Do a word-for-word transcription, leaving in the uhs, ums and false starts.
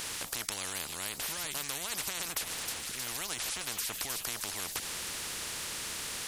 people are in, right? Right. On the one hand, you really shouldn't support people who are